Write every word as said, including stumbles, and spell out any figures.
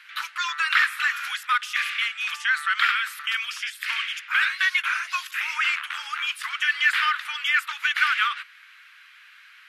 Kupiony Nestle, twój smak się zmieni. Już es em es, nie musisz dzwonić. Będę niedługo w twojej dłoni. Codziennie smartfon jest do wygrania.